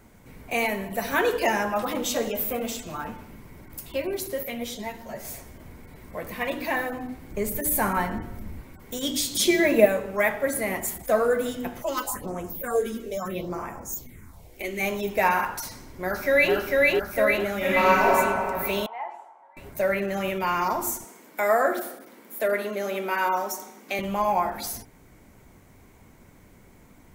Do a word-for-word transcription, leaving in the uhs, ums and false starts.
And the honeycomb, I'll go ahead and show you a finished one. Here's the finished necklace, where the honeycomb is the sun. Each Cheerio represents thirty, approximately thirty million miles. And then you've got Mercury, Mercury, thirty million miles, Venus, thirty million miles, Earth, thirty million miles, and Mars.